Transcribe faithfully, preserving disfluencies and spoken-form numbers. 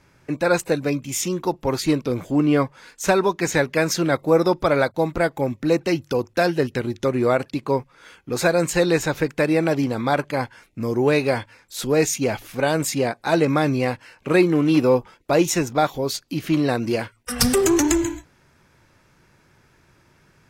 hasta el veinticinco por ciento en junio, salvo que se alcance un acuerdo para la compra completa y total del territorio ártico. Los aranceles afectarían a Dinamarca, Noruega, Suecia, Francia, Alemania, Reino Unido, Países Bajos y Finlandia.